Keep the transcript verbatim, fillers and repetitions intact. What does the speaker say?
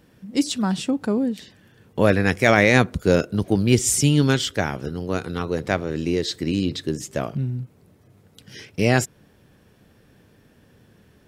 Isso te machuca hoje? Olha, naquela época, no comecinho machucava, não, não aguentava ler as críticas e tal. Hum. Essa